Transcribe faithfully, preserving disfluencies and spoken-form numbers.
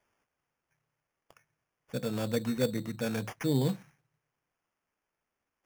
Get another gigabit Ethernet too.